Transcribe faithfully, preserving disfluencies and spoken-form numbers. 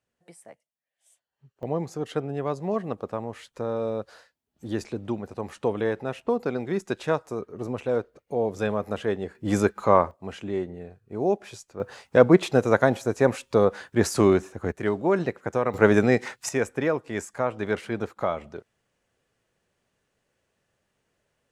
писать? По-моему, совершенно невозможно, потому что если думать о том, что влияет на что, то лингвисты часто размышляют о взаимоотношениях языка, мышления и общества. И обычно это заканчивается тем, что рисуют такой треугольник, в котором проведены все стрелки из каждой вершины в каждую.